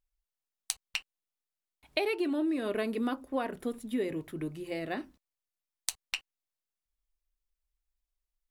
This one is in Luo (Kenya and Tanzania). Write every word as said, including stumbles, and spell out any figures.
Ere gimomiyo rangi makwar thoth ji ohero tudo gi hera?